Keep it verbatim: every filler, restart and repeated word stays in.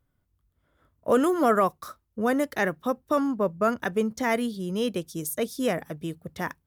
Olumọ Rock wani ƙaƙƙarfan babban abin tarihi ne da ke tsakiyar Abeokuta.